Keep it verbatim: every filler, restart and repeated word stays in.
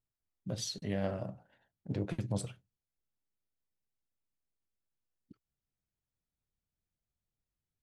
بس هي دي وجهة نظري.